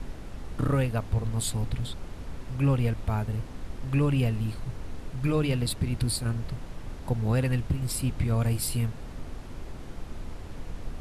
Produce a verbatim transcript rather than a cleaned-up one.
ruega por nosotros. Gloria al Padre, gloria al Hijo, gloria al Espíritu Santo, como era en el principio, ahora y siempre,